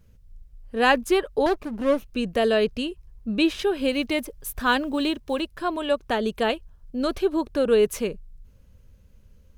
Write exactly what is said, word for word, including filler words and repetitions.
রাজ্যের okay Grove বিদ্যালয়টি বিশ্ব হেরিটেজ স্থানগুলির পরীক্ষামূলক তালিকায় নথিভুক্ত রয়েছে।